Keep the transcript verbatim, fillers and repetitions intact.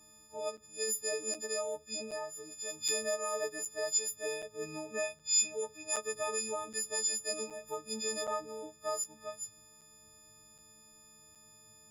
Este libre opinia, sunt în generale despre aceste nume și opinia pe care eu am despre aceste nume, vorbind general, nu ascultați.